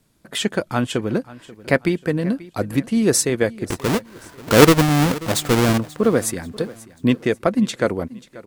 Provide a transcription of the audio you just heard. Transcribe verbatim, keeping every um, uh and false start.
ආරක්ෂක අංශවල කැපී පෙනෙන අද්විතීය සේවයක් ඉටු කළ ගෞරවනීය ඕස්ට්‍රේලියානු පුරවැසියන්ට නිත්‍ය පදිංචිකරුවන්